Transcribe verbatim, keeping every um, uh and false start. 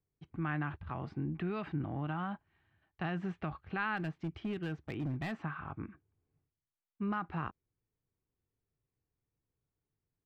nicht mal nach draußen dürfen, oder? Da ist es doch klar, dass die Tiere es bei ihnen besser haben. Mappa.